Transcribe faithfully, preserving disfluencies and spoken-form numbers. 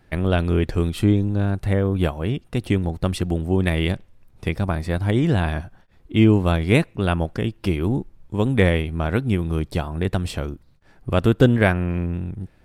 Bạn là người thường xuyên theo dõi cái chuyên mục Tâm sự buồn vui này á, thì các bạn sẽ thấy là yêu và ghét là một cái kiểu vấn đề mà rất nhiều người chọn để tâm sự. Và tôi tin rằng